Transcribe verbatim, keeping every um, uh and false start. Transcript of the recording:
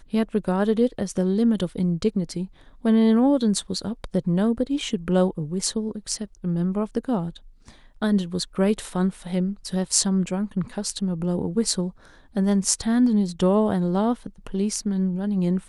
He had regarded it as the limit of indignity when an ordinance was up that nobody should blow a whistle except a member of the guard, and it was great fun for him to have some drunken customer blow a whistle and then stand in his door and laugh at the policeman running in